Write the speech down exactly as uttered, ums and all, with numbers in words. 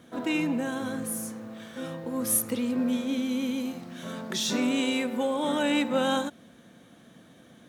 Веди нас устреми к живой воде.